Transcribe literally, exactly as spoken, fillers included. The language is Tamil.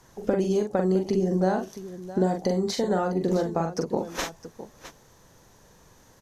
இப்படியே பண்ணிட்டு இருந்தா நான் டென்ஷன் ஆகிடுவேன் பார்த்துக்கோ.